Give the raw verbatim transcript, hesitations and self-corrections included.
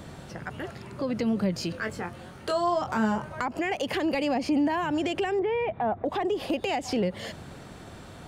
আচ্ছা, আপনার? কবিতা মুখার্জি। আচ্ছা, তো আপনার এখানকারই বাসিন্দা, আমি দেখলাম যে ওখান দিয়ে হেঁটে আসছিলেন,